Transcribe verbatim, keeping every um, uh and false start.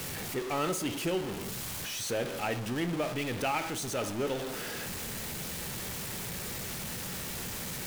It honestly killed me, she said. I dreamed about being a doctor since I was little.